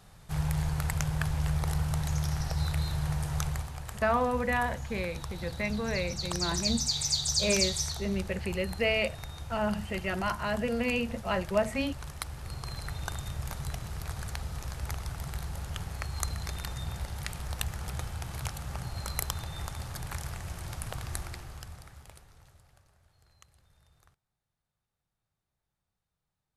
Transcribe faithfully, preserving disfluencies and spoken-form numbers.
Esta obra que, que yo tengo de, de imagen es, en mi perfil es de, ah, se llama Adelaide, algo así.